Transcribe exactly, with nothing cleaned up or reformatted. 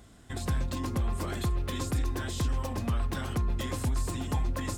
Start in my voice, destination matter. If you see on peace,